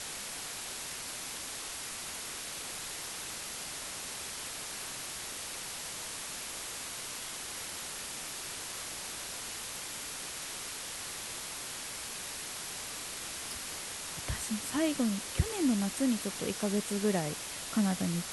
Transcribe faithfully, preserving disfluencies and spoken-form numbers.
私最後に去年の夏にちょっといっかげつぐらいカナダに行っ